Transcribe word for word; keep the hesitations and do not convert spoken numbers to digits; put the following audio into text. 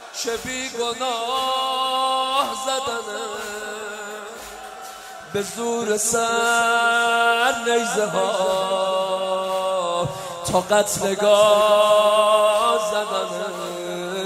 شبی گناه زدنه به زور سر نیزه ها تا قتلگاه زدنه